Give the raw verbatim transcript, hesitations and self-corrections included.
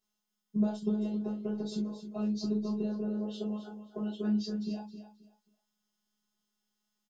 Va estudiar interpretació a l'Institut del Teatre de Barcelona, on es va llicenciar.